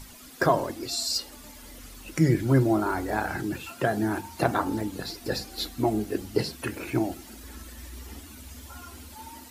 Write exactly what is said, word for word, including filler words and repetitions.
Cadius. Excuse-moi mon langage, mais je suis tanné en tabarnak de ce monde de destruction.